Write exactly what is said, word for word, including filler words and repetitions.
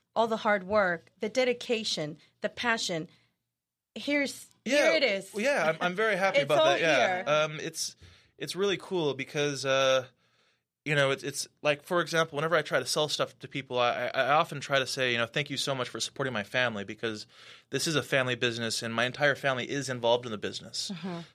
all the hard work, the dedication, the passion. Here's yeah, here it is. Well, yeah, I'm, I'm very happy about all that. Yeah, um, it's it's really cool because uh, you know it's it's like, for example, whenever I try to sell stuff to people, I, I often try to say, you know, thank you so much for supporting my family, because this is a family business and my entire family is involved in the business. Mm-hmm.